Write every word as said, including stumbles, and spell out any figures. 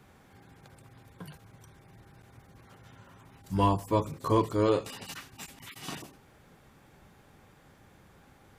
Motherfucking cook up.